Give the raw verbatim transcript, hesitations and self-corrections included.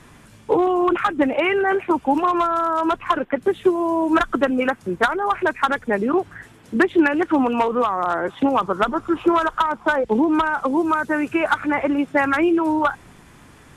ولحد الان الحكومه ما ما تحركتش ومرقده الملف نتاعنا، واحنا تحركنا اليوم باش نفهموا الموضوع شنو بالضبط وشنو اللي قاعد صاير. هما هما تويكي احنا اللي سامعين